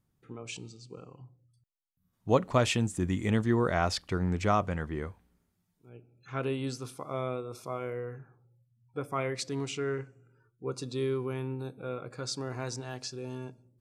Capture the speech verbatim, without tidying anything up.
promotions as well. What questions did the interviewer ask during the job interview? Like how to use the uh, the fire the fire extinguisher, what to do when uh, a customer has an accident,